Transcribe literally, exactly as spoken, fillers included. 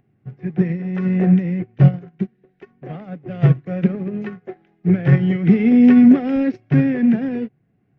देने का वादा करो, मैं यूं ही मस्त न